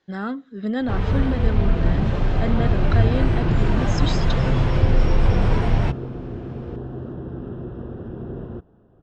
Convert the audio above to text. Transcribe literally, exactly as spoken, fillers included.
Na, bnan ɣef ulma d awurman, alma d lqayen akked yemma-s s ucetki.